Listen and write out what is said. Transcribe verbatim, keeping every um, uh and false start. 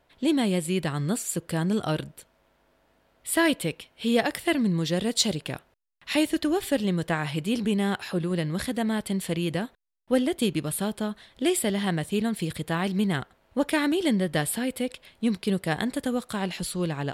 لما يزيد عن نصف سكان الأرض. سايتك هي أكثر من مجرد شركة، حيث توفر لمتعهدي البناء حلولاً وخدمات فريدة والتي ببساطة ليس لها مثيل في قطاع البناء. وكعميل لدى سايتك يمكنك أن تتوقع الحصول على